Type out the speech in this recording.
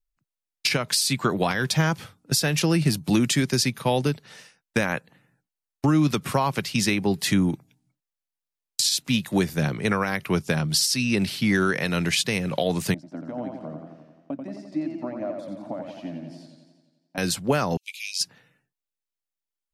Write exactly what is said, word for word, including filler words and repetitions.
Chuck's secret wiretap, essentially, his Bluetooth, as he called it, that through the Prophet, he's able to speak with them, interact with them, see and hear and understand all the things that they're going through. But this did bring up some questions as well, because